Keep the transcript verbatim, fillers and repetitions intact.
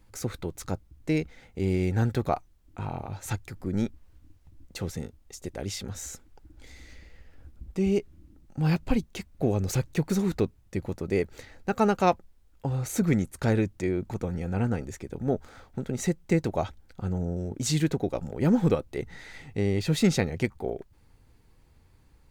ソフトを使って、えー、なんとかあ作曲に挑戦してたりします。で、まあ、やっぱり結構あの作曲ソフトっていうことでなかなかすぐに使えるっていうことにはならないんですけども、本当に設定とか、あのー、いじるとこがもう山ほどあって、えー、初心者には結構